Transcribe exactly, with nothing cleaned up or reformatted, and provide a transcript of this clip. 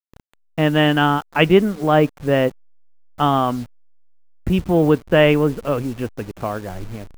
And then uh, I didn't like that um, people would say, well, oh, he's just a guitar guy. He can't